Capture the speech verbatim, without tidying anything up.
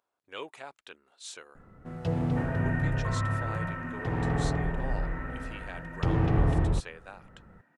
No captain, sir, would be justified in going to sea at all if he had ground enough to say that.